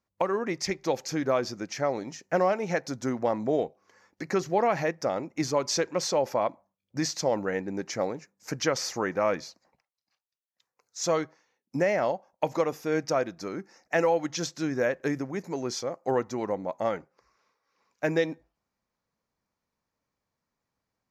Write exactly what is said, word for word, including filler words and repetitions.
I'd already ticked off two days of the challenge and I only had to do one more because what I had done is I'd set myself up this time round in the challenge for just three days. So now I've got a third day to do and I would just do that either with Melissa or I'd do it on my own. And then